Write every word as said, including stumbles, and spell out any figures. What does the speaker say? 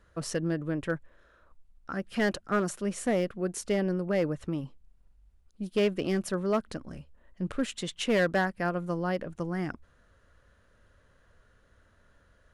said Midwinter. "I can't honestly say it would stand in the way with me." He gave the answer reluctantly, and pushed his chair back out of the light of the lamp.